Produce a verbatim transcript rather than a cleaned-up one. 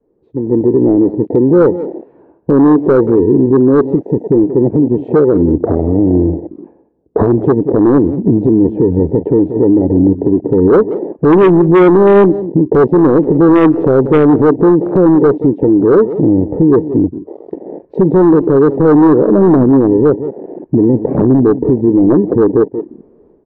분들이 많으실 텐데, 오늘까지 이제 매식 특성에서는 한 주 쉬어갑니다. 다음 주부터는 인증매수 오셔서 좋은 시간 마련해 드릴 거예요. 오늘 이번은 대신에 그동안 저장했던 사연과 신청도 어, 풀겠습니다. 신청곡하고 사연이 워낙 많이 와서 물론 다는 못 풀지만 그래도